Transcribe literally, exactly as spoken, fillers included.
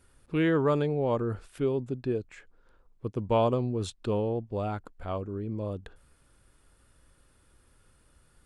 Clear running water filled the ditch, but the bottom was dull black powdery mud.